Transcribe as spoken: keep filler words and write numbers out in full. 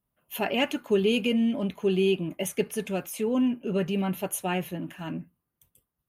Verehrte Kolleginnen und Kollegen, es gibt Situationen, über die man verzweifeln kann.